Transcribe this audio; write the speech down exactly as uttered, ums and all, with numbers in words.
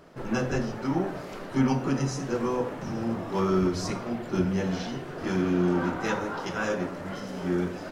Nathalie Do, que l'on connaissait d'abord pour euh, ses contes myalgiques, euh, Les Terres qui rêvent et puis euh,